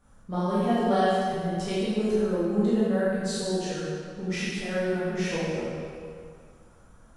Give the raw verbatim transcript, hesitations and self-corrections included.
Molly had left and had taken with her a wounded American soldier whom she carried on her shoulder.